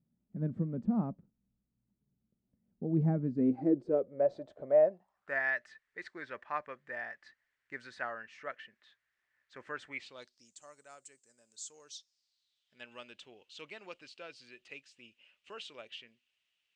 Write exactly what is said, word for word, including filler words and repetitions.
And then from the top, what we have is a heads-up message command that basically is a pop-up that gives us our instructions. So first we select the target object and then the source, and then run the tool. So again, what this does is it takes the first selection